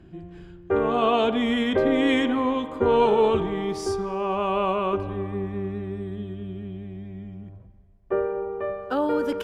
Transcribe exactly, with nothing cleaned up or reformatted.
Aditino colissati. Oh, the